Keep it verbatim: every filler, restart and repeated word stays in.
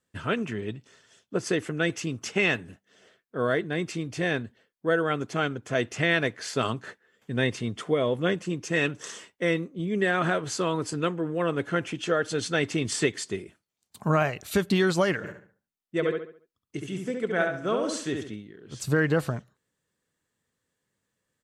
hundred, let's say from nineteen ten, all right, nineteen ten, right around the time the Titanic sunk in nineteen twelve, nineteen ten, and you now have a song that's a number one on the country charts since nineteen sixty. Right, fifty years later. Yeah, yeah but, but if you think, think about those fifty years, it's very different.